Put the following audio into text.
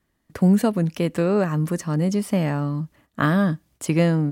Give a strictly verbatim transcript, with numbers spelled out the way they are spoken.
동서분께도 안부 전해주세요. 아, 지금